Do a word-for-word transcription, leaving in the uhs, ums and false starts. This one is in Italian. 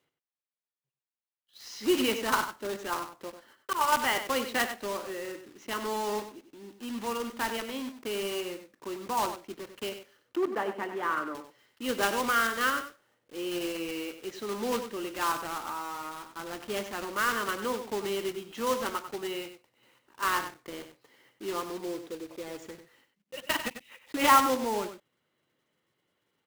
Sì, esatto, esatto. No, vabbè, poi certo eh, siamo involontariamente coinvolti perché tu da italiano, io da romana e, e sono molto legata a- alla Chiesa romana, ma non come religiosa, ma come arte. Io amo molto le chiese, le amo molto.